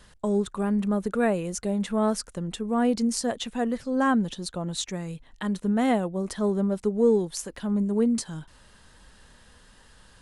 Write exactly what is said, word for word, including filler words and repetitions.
Old Grandmother Grey is going to ask them to ride in search of her little lamb that has gone astray, and the mayor will tell them of the wolves that come in the winter.